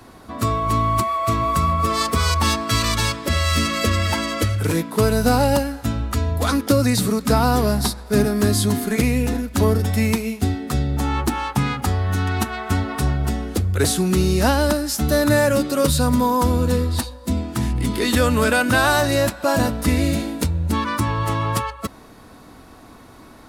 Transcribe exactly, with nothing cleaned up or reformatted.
Recuerda cuánto disfrutabas verme sufrir por ti. Presumías tener otros amores y que yo no era nadie para ti.